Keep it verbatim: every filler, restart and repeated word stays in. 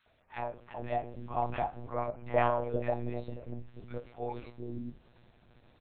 and then on that and go up down and then before you